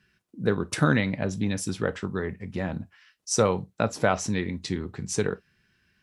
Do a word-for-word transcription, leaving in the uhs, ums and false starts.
they're returning as Venus is retrograde again. So that's fascinating to consider.